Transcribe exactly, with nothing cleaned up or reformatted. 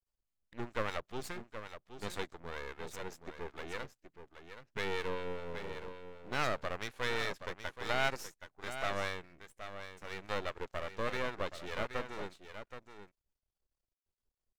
Nunca me la puse, nunca me la puse. No soy como de, de usar ese tipo de playeras, tipo de playeras. Pero, pero nada, para mí fue nada, espectacular. Fue espectacular. Estaba en, estaba en, saliendo de la preparatoria, el bachillerato, antes del bachillerato, antes del